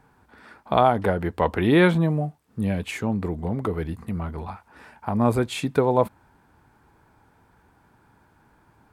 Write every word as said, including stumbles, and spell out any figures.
А Габи по-прежнему ни о чем другом говорить не могла. Она зачитывала